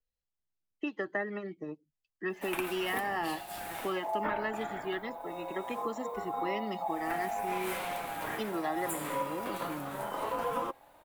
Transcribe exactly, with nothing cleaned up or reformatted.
Sí, totalmente. Preferiría poder tomar las decisiones porque creo que hay cosas que se pueden mejorar así indudablemente, ¿eh? O sea,